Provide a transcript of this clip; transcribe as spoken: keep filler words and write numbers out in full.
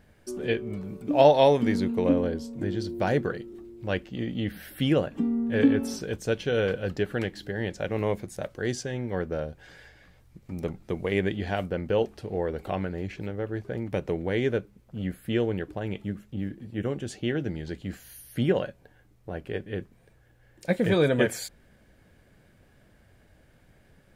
It, all all of these ukuleles, they just vibrate. Like you, you feel it. it. It's it's such a, a different experience. I don't know if it's that bracing or the the the way that you have them built or the combination of everything, but the way that you feel when you're playing it, you you you don't just hear the music, you feel it. Like it. it I can feel it, it in my.